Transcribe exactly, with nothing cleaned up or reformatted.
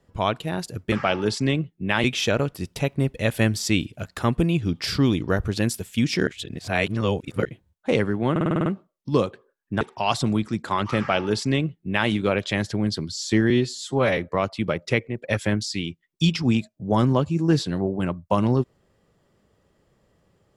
podcast. And by listening, now big shout out to Technip F M C, a company who truly represents the future in this Hey everyone, look, not awesome weekly content by listening. Now you got a chance to win some serious swag brought to you by Technip F M C. Each week, one lucky listener will win a bundle of